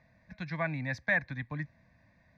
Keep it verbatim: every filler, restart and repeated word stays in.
Giovannini, esperto di politica